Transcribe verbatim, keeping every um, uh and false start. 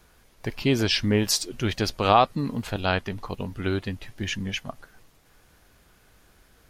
Der Käse schmilzt durch das Braten und verleiht dem Cordon Bleu den typischen Geschmack.